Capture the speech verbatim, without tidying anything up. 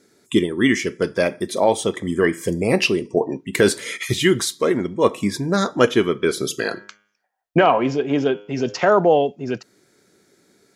getting a readership, but that it's also can be very financially important because, as you explain in the book, he's not much of a businessman. No, he's a, he's a he's a terrible he's a